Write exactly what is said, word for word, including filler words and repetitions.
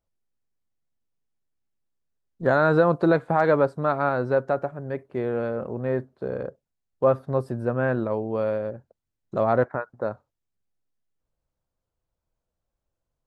يعني انا زي ما قلت لك في حاجه بسمعها زي بتاعه احمد مكي، آه، اغنيه آه، وقف ناصية زمان، لو آه، لو عارفها انت.